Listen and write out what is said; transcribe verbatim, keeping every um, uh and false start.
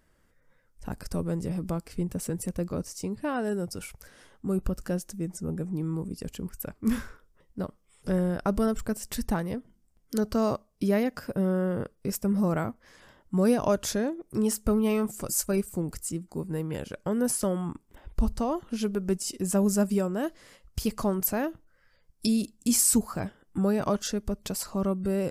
Tak, to będzie chyba kwintesencja tego odcinka, ale no cóż, mój podcast, więc mogę w nim mówić o czym chcę. No, albo na przykład czytanie. No to ja jak jestem chora, moje oczy nie spełniają f- swojej funkcji w głównej mierze. One są po to, żeby być załzawione, piekące i, i suche. Moje oczy podczas choroby